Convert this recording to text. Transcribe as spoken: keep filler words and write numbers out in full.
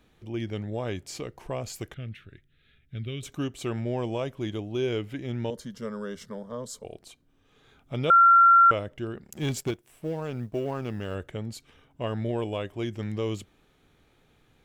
than whites across the country. And those groups are more likely to live in multi-generational households. Another factor is that foreign-born Americans are more likely than those